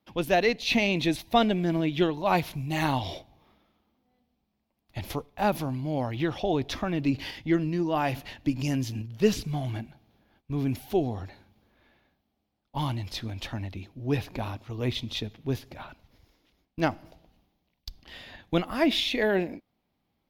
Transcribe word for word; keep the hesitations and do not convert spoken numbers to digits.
was that it changes fundamentally your life now and forevermore. Your whole eternity, your new life begins in this moment, moving forward on into eternity with God, relationship with God. Now, when I share